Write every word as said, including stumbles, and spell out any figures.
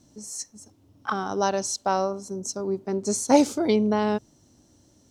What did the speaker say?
Uh, a lot of spells, and so we've been deciphering them.